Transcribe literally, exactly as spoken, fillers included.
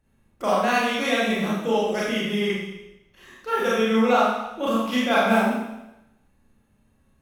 ก่อนหน้านี้ก็ยังเห็นทำตัวปกติดีก็จะไปรู้ล่ะว่าเขาคิดแบบนั้น